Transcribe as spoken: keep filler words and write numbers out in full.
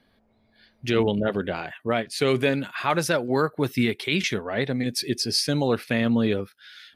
Joe will never die. Right. So then how does that work with the acacia, right? I mean, it's it's a similar family of